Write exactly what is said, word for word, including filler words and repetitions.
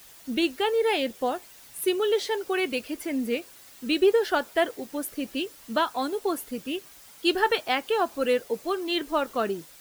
বিজ্ঞানীরা এরপর সিমুলেশন করে দেখেছেন যে বিবিধ সত্তার উপস্থিতি বা অনুপস্থিতি কিভাবে একে অপরের ওপর নির্ভর করে।